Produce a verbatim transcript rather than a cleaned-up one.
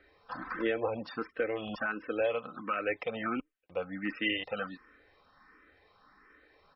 የማንቸስተሩን ቻንስለር ባለቀን ይሁን በቢቢሲ ቴሌቪዥን